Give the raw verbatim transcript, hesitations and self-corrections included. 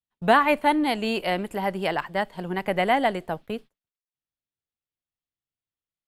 باعثا لمثل هذه الأحداث؟ هل هناك دلالة للتوقيت؟